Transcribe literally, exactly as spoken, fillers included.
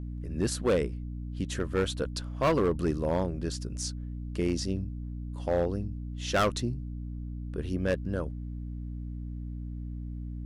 In this way, he traversed a tolerably long distance, gazing, calling, shouting, but he met no